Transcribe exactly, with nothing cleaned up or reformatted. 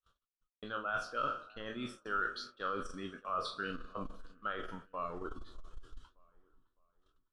In Alaska, candies, syrups, jellies, and even ice cream are made from firewood.